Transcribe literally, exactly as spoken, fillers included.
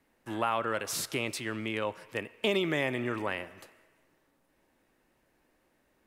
louder at a scantier meal than any man in your land.